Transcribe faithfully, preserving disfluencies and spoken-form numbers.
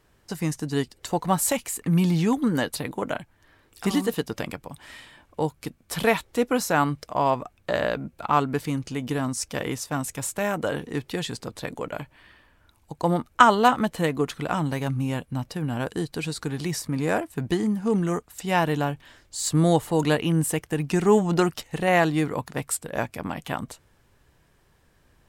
så finns det drygt två komma sex miljoner trädgårdar. Det är ja. lite fint att tänka på. Och trettio procent av eh, all befintlig grönska i svenska städer utgörs just av trädgårdar. Och om alla med trädgård skulle anlägga mer naturnära ytor så skulle livsmiljöer för bin, humlor, fjärilar, småfåglar, insekter, grodor, kräldjur och växter öka markant.